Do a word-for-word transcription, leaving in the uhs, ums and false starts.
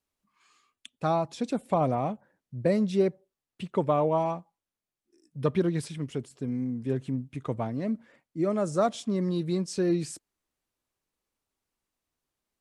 Ta trzecia fala będzie pikowała, dopiero jesteśmy przed tym wielkim pikowaniem i ona zacznie mniej więcej